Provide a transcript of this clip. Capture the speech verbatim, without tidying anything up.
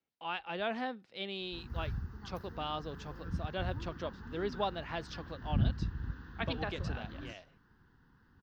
I, I don't have any like chocolate bars or chocolate. So I don't have choc drops. There is one that has chocolate on it. I think we'll that's get to that. Yes. Yeah.